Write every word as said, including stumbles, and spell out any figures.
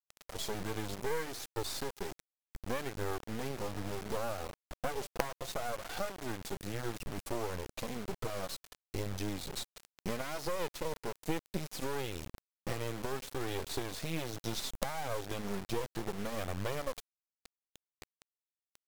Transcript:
prophecy that is very specific. Vinegar mingled with gall. That was prophesied hundreds of years before, and it came to pass in Jesus. In Isaiah chapter fifty-three, and in verse three, it says, he is despised and rejected of man, a man of